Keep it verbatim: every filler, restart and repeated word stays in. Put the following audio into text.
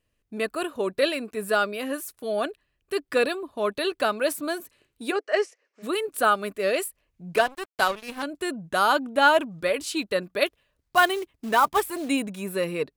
مےٚ کوٚر ہوٹل انتظامیہس فون تہٕ کٔرٕم ہوٹل کمرس منٛز یوٚت أسۍ وٕنی ژامٕتۍ ٲسۍ گندٕ تولیہٚن تہٕ داغدار بیڈ شیٹن پیٹھ پنٕنۍ ناپسندیدگی ظٲہر۔